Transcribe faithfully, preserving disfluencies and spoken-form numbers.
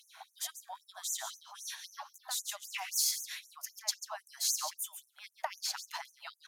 我是国一的时候，我当时就开始有在教会的小组里面带小朋友，